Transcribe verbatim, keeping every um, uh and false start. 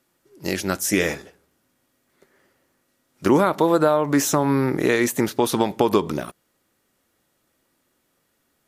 než na cieľ. Druhá, povedal by som, je istým spôsobom podobná.